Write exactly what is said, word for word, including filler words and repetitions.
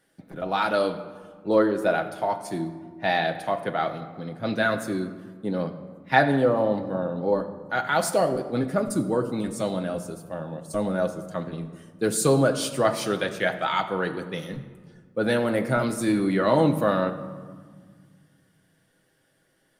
A lot of lawyers that I've talked to have talked about when it comes down to, you know, having your own firm, or I'll start with when it comes to working in someone else's firm or someone else's company, there's so much structure that you have to operate within. But then when it comes to your own firm,